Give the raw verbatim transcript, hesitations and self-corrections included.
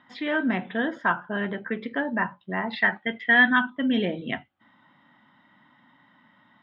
Industrial metal suffered a critical backlash at the turn of the millennium.